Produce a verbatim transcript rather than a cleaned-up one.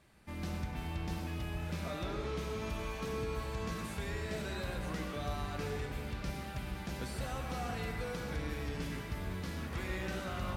Somebody could be, be alone.